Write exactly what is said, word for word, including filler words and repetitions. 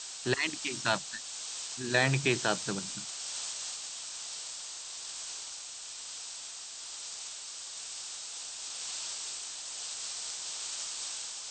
Land के हिसाब से, लैंड के हिसाब से बच्चा।